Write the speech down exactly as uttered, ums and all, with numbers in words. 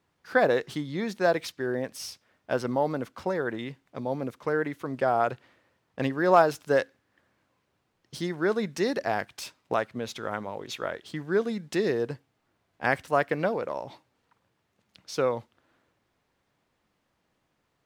credit. He used that experience as a moment of clarity, a moment of clarity from God, and he realized that he really did act like Mister I'm always right. He really did act like a know-it-all. So